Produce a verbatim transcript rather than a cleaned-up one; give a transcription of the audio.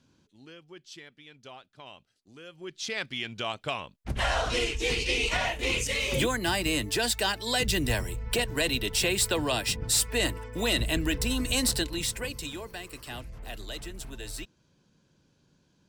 live with champion dot com. live with champion dot com. L E D E N B C. Your night in just got legendary. Get ready to chase the rush, spin, win, and redeem instantly straight to your bank account at Legends with a Z.